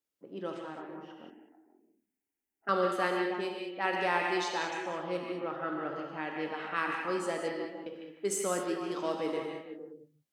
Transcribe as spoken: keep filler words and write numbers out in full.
ایراد فراموش کنید. همان زنی که در گردش در ساحل او را همراهی کرده و حرف‌هایی زده بود که به سادگی قابل